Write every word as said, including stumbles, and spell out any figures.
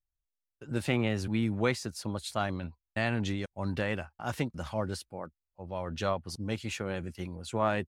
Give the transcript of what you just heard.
the thing is, we wasted so much time and energy on data. I think the hardest part of our job was making sure everything was right,